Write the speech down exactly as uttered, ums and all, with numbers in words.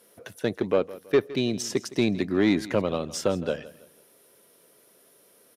to think about fifteen, sixteen degrees coming on Sunday.